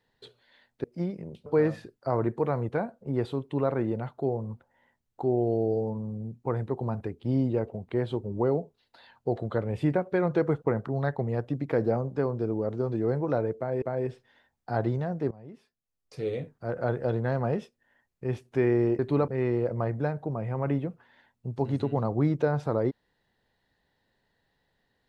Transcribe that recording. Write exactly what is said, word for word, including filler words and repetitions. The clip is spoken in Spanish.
Y Ajá. puedes abrir por la mitad y eso tú la rellenas con, con, por ejemplo, con mantequilla, con queso, con huevo o con carnecita. Pero entonces, pues, por ejemplo, una comida típica ya donde, donde el lugar de donde yo vengo, la arepa es harina de maíz, Sí. ha- ha- harina de maíz, este, tú la, eh, maíz blanco, maíz amarillo, un poquito con Ujú. agüita, saladita